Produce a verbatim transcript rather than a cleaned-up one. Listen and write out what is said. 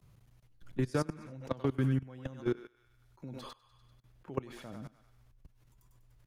Les hommes ont un revenu moyen de contre pour les femmes.